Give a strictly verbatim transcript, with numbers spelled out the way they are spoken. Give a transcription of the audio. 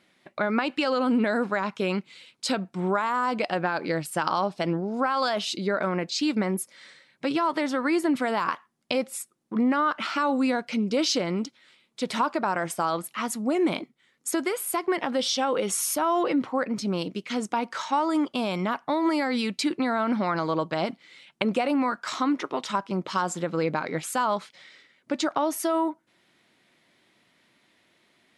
or it might be a little nerve-wracking to brag about yourself and relish your own achievements. But y'all, there's a reason for that. It's not how we are conditioned to talk about ourselves as women. So this segment of the show is so important to me because by calling in, not only are you tooting your own horn a little bit and getting more comfortable talking positively about yourself, but you're also